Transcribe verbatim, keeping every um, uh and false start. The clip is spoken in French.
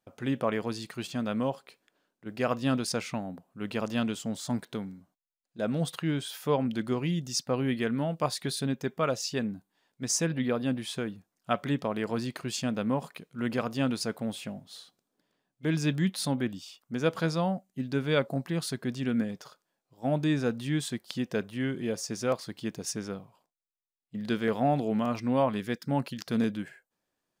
appelé par les Rosicruciens d'Amorque le gardien de sa chambre, le gardien de son sanctum. La monstrueuse forme de gorille disparut également parce que ce n'était pas la sienne, mais celle du gardien du seuil, appelé par les Rosicruciens d'Amorque le gardien de sa conscience. Belzébuth s'embellit, mais à présent, il devait accomplir ce que dit le maître. Rendez à Dieu ce qui est à Dieu et à César ce qui est à César. Il devait rendre aux mages noirs les vêtements qu'il tenait d'eux.